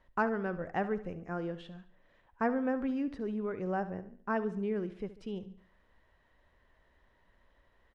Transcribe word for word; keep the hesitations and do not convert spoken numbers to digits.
I remember everything, Alyosha. I remember you till you were eleven. I was nearly fifteen.